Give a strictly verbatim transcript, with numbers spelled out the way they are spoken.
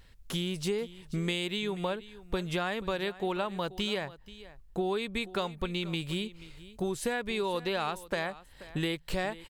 की जे मेरी उमर पंजाहें ब'रें कोला मती ऐ, कोई बी कंपनी मिगी कुसै बी औह्दे आस्तै लेखै